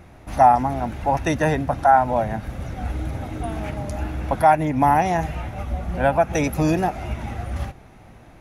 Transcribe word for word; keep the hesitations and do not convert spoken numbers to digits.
กามั่งปกติจะเห็นปากกาบ่อยนะปากกาหนีบไม้อะแล้วก็ตีพื้นอะ